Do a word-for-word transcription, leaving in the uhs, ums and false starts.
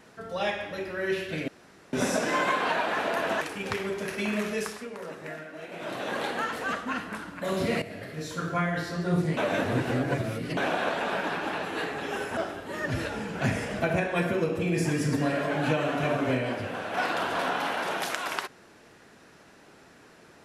Black licorice penis. Keeping with the theme of this tour, apparently. Okay, this requires some noting. I've had my fill of penises as my Elton John cover band.